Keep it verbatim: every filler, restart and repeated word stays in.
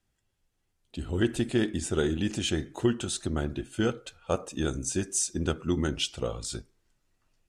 Die heutige Israelitische Kultusgemeinde Fürth hat ihren Sitz in der Blumenstraße.